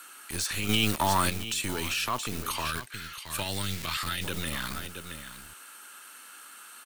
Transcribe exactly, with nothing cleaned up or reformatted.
is hanging on to a shopping cart, following behind a man.